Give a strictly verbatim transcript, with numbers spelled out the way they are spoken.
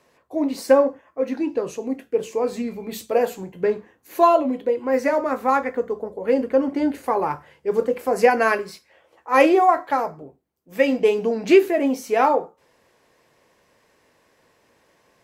Condição, eu digo então, eu sou muito persuasivo, me expresso muito bem, falo muito bem, mas é uma vaga que eu estou concorrendo que eu não tenho que falar, eu vou ter que fazer análise. Aí eu acabo vendendo um diferencial